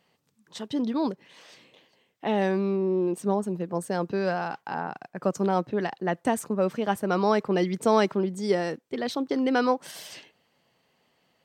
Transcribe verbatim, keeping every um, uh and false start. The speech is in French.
championne du monde. Euh, c'est marrant, ça me fait penser un peu à, à, à quand on a un peu la, la tasse qu'on va offrir à sa maman et qu'on a huit ans et qu'on lui dit euh, « T'es la championne des mamans ».